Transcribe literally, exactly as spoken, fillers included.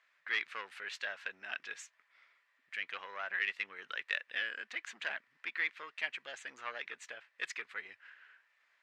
grateful for stuff and not just drink a whole lot or anything weird like that. Uh, take some time. Be grateful, count your blessings, all that good stuff. It's good for you.